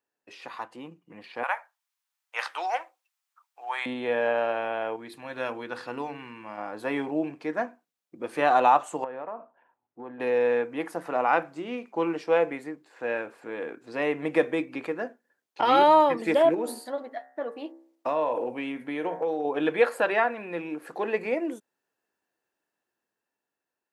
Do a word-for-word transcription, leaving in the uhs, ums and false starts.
الشحاتين من الشارع، ياخدوهم وي... ويسموه ايه ده، ويدخلوهم زي روم كده يبقى فيها ألعاب صغيرة، واللي بيكسب في الألعاب دي كل شوية بيزيد في, في... في زي ميجا بيج كده كبير اه بيزيد مش فيه ده اللي فلوس. كانوا بيتقتلوا فيه؟ اه وبيروحوا اللي بيخسر يعني من ال... في كل جيمز